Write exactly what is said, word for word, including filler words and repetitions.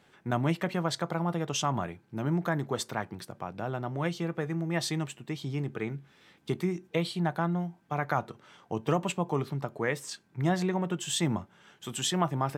να μου έχει κάποια βασικά πράγματα για το summary. Να μην μου κάνει quest tracking στα πάντα, αλλά να μου έχει, ρε παιδί μου, μια σύνοψη του τι έχει γίνει πριν και τι έχει να κάνω παρακάτω. Ο τρόπος που ακολουθούν τα quests μοιάζει λίγο με το Tsushima. Στο Tsushima θυμάστε